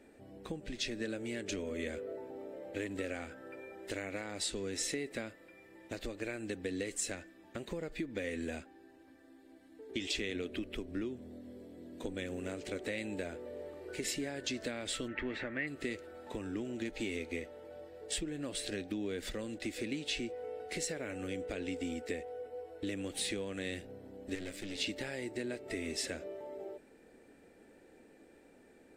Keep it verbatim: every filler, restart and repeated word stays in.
complice della mia gioia, renderà tra raso e seta la tua grande bellezza ancora più bella. Il cielo tutto blu, come un'altra tenda che si agita sontuosamente con lunghe pieghe sulle nostre due fronti felici che saranno impallidite, l'emozione della felicità e dell'attesa.